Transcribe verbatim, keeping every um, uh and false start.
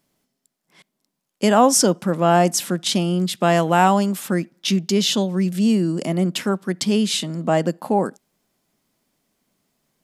It also provides for change by allowing for judicial review and interpretation by the court.